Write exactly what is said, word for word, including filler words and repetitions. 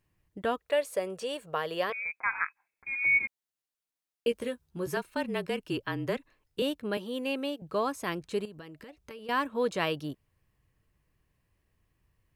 Doctor Sanjeev Balyan ने कहा क्षेत्र मुज़फ़्फ़रनगर के अंदर एक महीने में गौ सैंक्चुरी बनकर तैयार हो जाएगी।